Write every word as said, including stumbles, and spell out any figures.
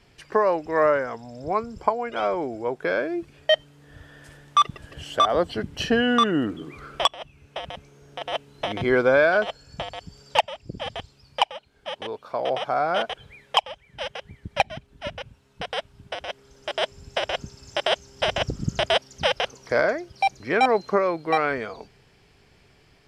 Program one point oh, okay? Silencer two. You hear that? Little call height. Okay, general program.